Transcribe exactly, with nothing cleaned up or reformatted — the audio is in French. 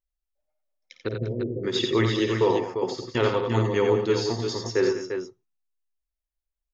La parole est à Monsieur Olivier Faure, pour soutenir l'amendement numéro deux cent soixante-seize.